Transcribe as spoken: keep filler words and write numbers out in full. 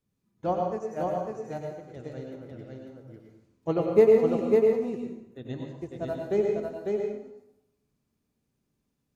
¿Dónde se hace que el reino de Dios? Con lo que, con lo que venir, tenemos que estar atentos, atentos